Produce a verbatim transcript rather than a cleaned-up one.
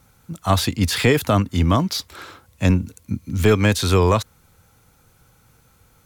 als je iets geeft aan iemand en veel mensen zullen last